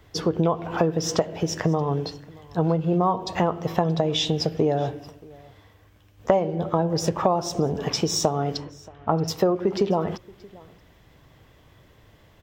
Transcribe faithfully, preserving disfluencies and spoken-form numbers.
would not overstep his command, and when he marked out the foundations of the earth. Then I was the craftsman at his side. I was filled with delight.